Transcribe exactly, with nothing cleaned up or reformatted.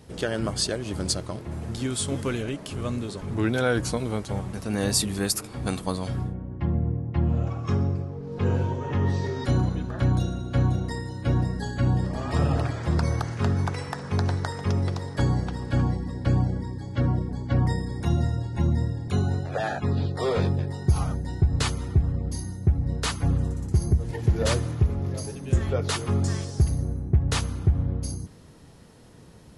Karianne Martial, j'ai vingt-cinq ans. Guillausson Paul-Éric, vingt-deux ans. Brunel Alexandre, vingt ans. Nathanaël Sylvestre, vingt-trois ans. Félicitations.